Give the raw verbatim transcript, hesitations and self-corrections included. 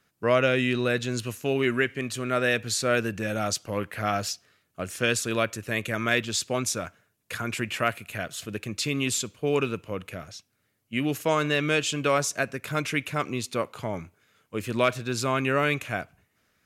Righto, you legends. Before we rip into another episode of the Deadass Podcast, I'd firstly like to thank our major sponsor, Country Trucker Caps, for the continued support of the podcast. You will find their merchandise at the country companies dot com, or if you'd like to design your own cap,